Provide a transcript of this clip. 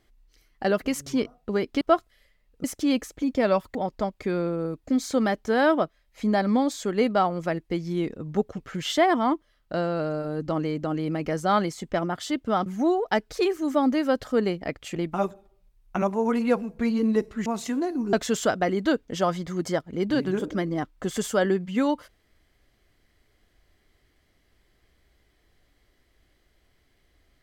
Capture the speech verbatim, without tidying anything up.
Alors, qu'est-ce qui, ouais, qu'est-ce qui explique alors qu'en tant que consommateur, finalement, ce lait, bah, on va le payer beaucoup plus cher hein, euh, dans, les, dans les magasins, les supermarchés. Peu importe. Vous, à qui vous vendez votre lait actuellement? ah, Alors, vous voulez dire vous payez le lait plus conventionnel ou le... Que ce soit bah, les deux, j'ai envie de vous dire, les deux les de deux. toute manière. Que ce soit le bio...